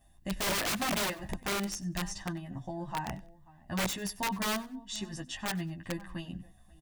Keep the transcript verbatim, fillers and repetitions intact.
They fed her every day with the finest and best honey in the whole hive, and when she was full grown, she was a charming and good queen.